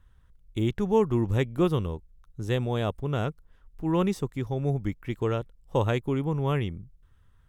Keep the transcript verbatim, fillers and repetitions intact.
এইটো বৰ দুৰ্ভাগ্যজনক যে মই আপোনাক পুৰণি চকীসমূহ বিক্ৰী কৰাত সহায় কৰিব নোৱাৰিম।